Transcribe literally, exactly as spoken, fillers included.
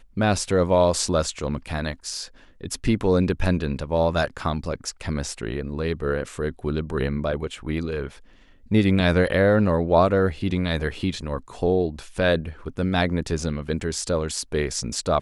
master of all celestial mechanics, its people independent of all that complex chemistry and labor for equilibrium by which we live, needing neither air nor water, heeding neither heat nor cold, fed with the magnetism of interstellar space and stop